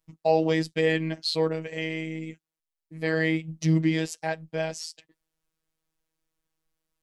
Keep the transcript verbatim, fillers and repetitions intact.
always been sort of a very dubious at best